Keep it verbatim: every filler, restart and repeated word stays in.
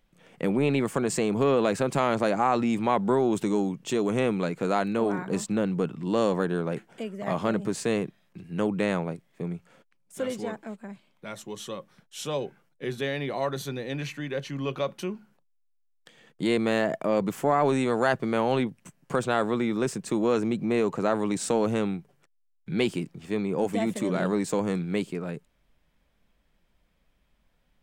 And we ain't even from the same hood. Like, sometimes, like, I leave my bros to go chill with him, like, because I know wow. it's nothing but love right there. Like, exactly. one hundred percent no down, like, feel me? So that's did y'all, okay. That's what's up. So, is there any artists in the industry that you look up to? Yeah, man. Uh, before I was even rapping, man, only person I really listened to was Meek Mill, because I really saw him make it. You feel me? Over Definitely. YouTube, like, I really saw him make it. Like,